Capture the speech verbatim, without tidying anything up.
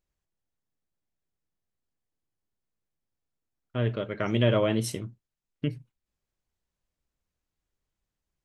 Ah, el Correcamino era buenísimo.